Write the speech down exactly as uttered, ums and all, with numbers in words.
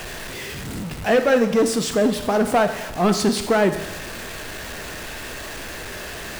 Everybody that gets subscribed to Spotify, unsubscribe.